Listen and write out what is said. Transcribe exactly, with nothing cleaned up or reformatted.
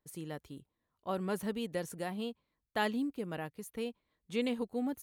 وسیلہ تھی اور مذہبی درس گاہیں تعلیم کے مراکز تھے جنہیں حکومت